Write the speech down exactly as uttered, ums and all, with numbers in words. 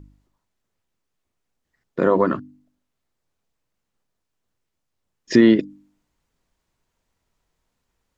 Pero bueno, sí,